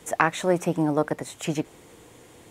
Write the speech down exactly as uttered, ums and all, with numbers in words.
It's actually taking a look at the strategic